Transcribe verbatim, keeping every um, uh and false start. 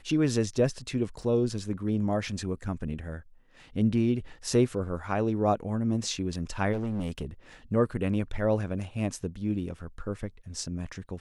She was as destitute of clothes as the green Martians who accompanied her. Indeed, save for her highly wrought ornaments, she was entirely naked, nor could any apparel have enhanced the beauty of her perfect and symmetrical